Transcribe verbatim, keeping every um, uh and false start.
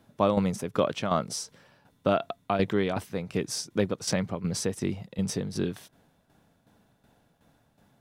by all means they've got a chance. But I agree. I think it's they've got the same problem as City in terms of